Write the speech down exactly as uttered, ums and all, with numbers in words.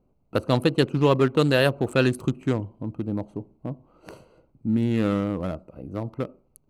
Parce qu'en fait, il y a toujours Ableton derrière pour faire les structures, un peu des morceaux, hein. Mais heu, voilà, par exemple